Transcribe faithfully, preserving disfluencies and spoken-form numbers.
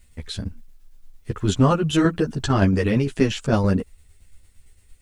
Nixon. It was not observed at the time that any fish fell in